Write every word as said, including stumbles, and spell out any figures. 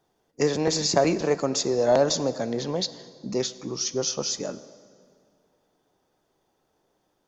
És necessari reconsiderar els mecanismes d'exclusió social.